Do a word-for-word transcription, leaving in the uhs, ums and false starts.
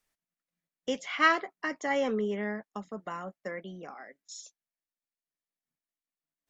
It had a diameter of about thirty yards.